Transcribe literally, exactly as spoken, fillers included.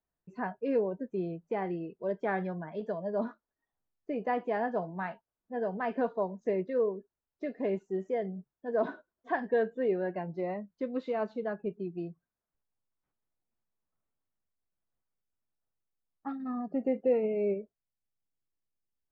常，因为我自己家里我的家人有买一种那种自己在家那种麦那种麦克风，所以就就可以实现那种唱歌自由的感觉，就不需要去到 K T V 啊。对对对，